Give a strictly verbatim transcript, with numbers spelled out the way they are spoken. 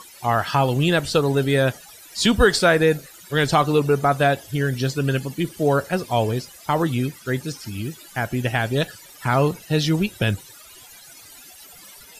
our Halloween episode, Olivia. Super excited. We're going to talk a little bit about that here in just a minute. But before, as always, how are you? Great to see you. Happy to have you. How has your week been?